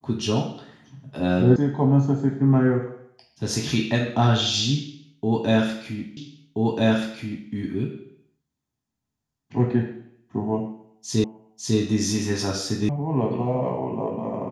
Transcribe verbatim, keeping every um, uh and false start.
beaucoup de gens. Euh, Euh, c'est- comment ça s'écrit Majorque? Ça s'écrit M A J O R Q O R Q U E. Ok, je vois. C'est c'est des, c'est ça, c'est des, Oh là là, oh là là.